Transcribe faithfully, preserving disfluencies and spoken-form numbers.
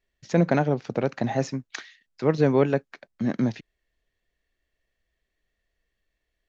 كريستيانو كان اغلب الفترات كان حاسم، بس برضه زي ما بقول لك، م- ما